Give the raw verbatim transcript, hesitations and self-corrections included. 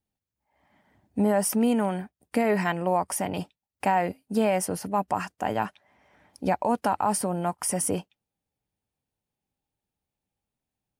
Myös minun köyhän luokseni käy Jeesus vapahtaja ja ota asunnoksesi